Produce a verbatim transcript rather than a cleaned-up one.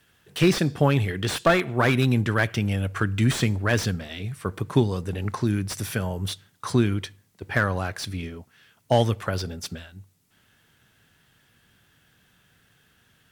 Case in point here, despite writing and directing and a producing resume for Pakula that includes the films Klute, The Parallax View, All the President's Men,